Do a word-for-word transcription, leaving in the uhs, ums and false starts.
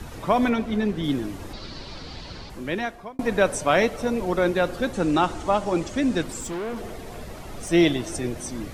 kommen und ihnen dienen. Und wenn er kommt in der zweiten oder in der dritten Nachtwache und findet so, selig sind sie.